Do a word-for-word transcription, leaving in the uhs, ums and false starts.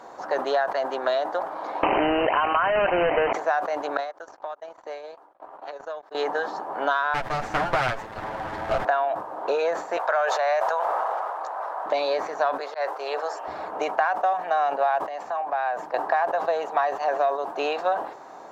de atendimento. E a maioria desses atendimentos podem ser resolvidos na atenção básica. Então, esse projeto tem esses objetivos de estar tornando a atenção básica cada vez mais resolutiva